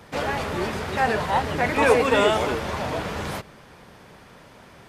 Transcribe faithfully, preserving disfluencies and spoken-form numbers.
Cara, pega você.